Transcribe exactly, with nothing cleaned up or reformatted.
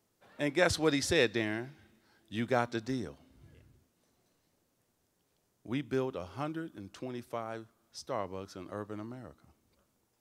And guess what he said, Darren? You got the deal. We built one hundred twenty-five Starbucks in urban America.